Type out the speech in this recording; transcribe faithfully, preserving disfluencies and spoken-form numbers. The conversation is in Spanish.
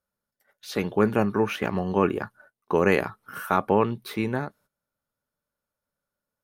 Se encuentra en Rusia, Mongolia, Corea, Japón, China.